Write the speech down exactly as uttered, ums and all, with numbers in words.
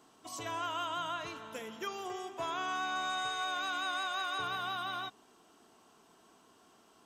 Сяйте, любов.